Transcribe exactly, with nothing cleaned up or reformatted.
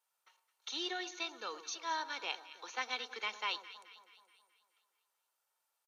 黄色い線の内側までお下がりください。